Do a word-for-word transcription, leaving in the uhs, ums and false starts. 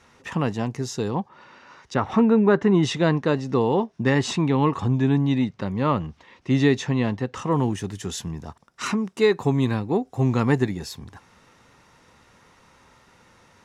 편하지 않겠어요? 자, 황금 같은 이 시간까지도 내 신경을 건드는 일이 있다면 디제이 천이한테 털어놓으셔도 좋습니다. 함께 고민하고 공감해 드리겠습니다.